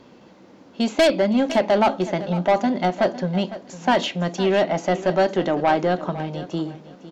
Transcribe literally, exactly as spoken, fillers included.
He said the new catalogue is an important effort to make such material accessible to the wider community.